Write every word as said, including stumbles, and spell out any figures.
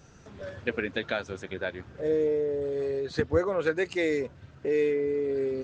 Referente al caso, secretario. Eh, se puede conocer de que eh,